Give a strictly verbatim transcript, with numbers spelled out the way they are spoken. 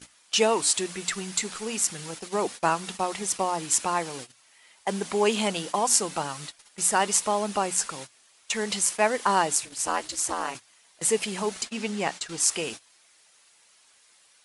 Joe stood between two policemen with a rope bound about his body spiraling, and the boy Henny, also bound, beside his fallen bicycle, turned his ferret eyes from side to side, as if he hoped even yet to escape.